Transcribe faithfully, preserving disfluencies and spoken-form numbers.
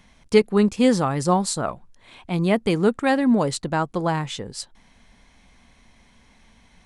Dick winked his eyes also, and yet they looked rather moist about the lashes.